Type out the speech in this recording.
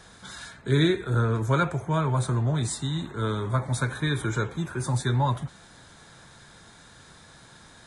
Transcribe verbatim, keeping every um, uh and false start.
Et euh, voilà pourquoi le roi Salomon ici euh, va consacrer ce chapitre essentiellement à tout